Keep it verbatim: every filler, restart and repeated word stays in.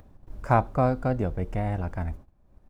ครับก็ก็เดี๋ยวไปแก้แล้วกัน